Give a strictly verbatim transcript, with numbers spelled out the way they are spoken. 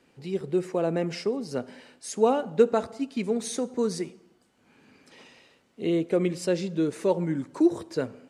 dire deux fois la même chose, soit deux parties qui vont s'opposer. Et comme il s'agit de formules courtes,